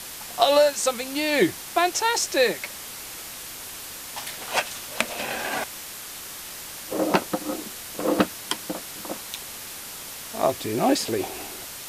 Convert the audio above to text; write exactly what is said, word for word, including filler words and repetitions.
I learned something new. Fantastic. I'll do nicely.